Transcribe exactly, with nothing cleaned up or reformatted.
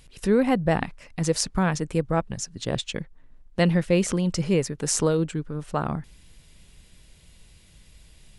He threw her head back, as if surprised at the abruptness of the gesture. Then her face leaned to his with the slow droop of a flower.